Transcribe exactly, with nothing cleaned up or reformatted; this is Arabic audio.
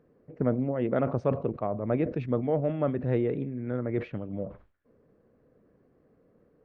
جبت مجموع يبقى انا كسرت القاعده، ما جبتش مجموع هم متهيئين ان انا ما اجيبش مجموع.